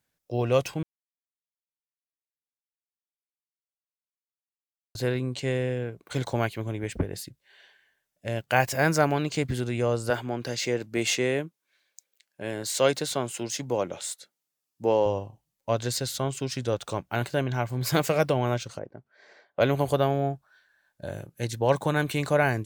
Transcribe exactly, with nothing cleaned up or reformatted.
قولاتون خاطر اینکه خیلی کمک میکنی بهش برسید. قطعا زمانی که اپیزود یازده منتشر بشه سایت سانسورچی بالاست با آدرس سانسورچی دات کام. الان که دارم این حرفو میزنم فقط دامنه‌شو خریدم، ولی میخوام خودمو اجبار کنم که این کارو انجام